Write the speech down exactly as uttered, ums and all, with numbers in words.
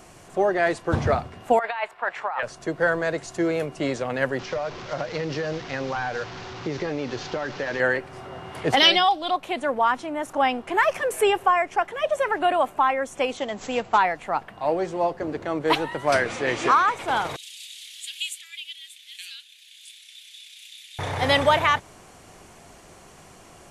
Four guys per truck. Four guys per truck. Yes, two paramedics, two E M Ts on every truck, uh, engine, and ladder. He's going to need to start that, Eric. It's and I know little kids are watching this going, can I come see a fire truck? Can I just ever go to a fire station and see a fire truck? Always welcome to come visit the fire station. Awesome. So he's starting this up. And then what happens?